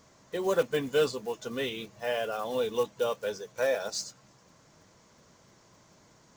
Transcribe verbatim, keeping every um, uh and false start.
It would have been visible to me had I only looked up as it passed.